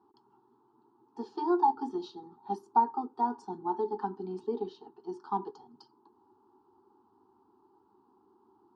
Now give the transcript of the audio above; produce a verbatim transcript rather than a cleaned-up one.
The failed acquisition has sparkled doubts on whether the company's leadership is competent.